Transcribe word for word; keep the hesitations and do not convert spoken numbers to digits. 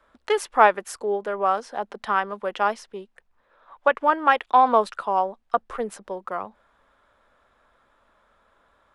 This private school there was, at the time of which I speak, what one might almost call a principal girl.